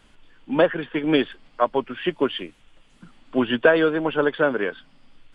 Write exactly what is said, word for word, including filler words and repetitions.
μέχρι στιγμής από τους είκοσι που ζητάει ο Δήμος Αλεξάνδρειας